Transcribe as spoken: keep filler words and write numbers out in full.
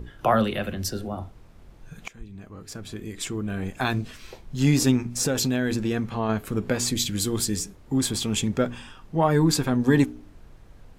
barley evidence as well. The trading network's absolutely extraordinary, and using certain areas of the empire for the best suited resources, also astonishing. But what I also found really